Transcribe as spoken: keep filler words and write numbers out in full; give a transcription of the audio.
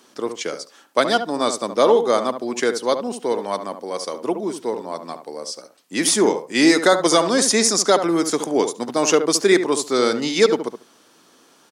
в час. Понятно, у нас там дорога, она получается в одну сторону одна полоса, в другую сторону одна полоса. И все. И как бы за мной, естественно, скапливается хвост. Ну, потому что я быстрее просто не еду.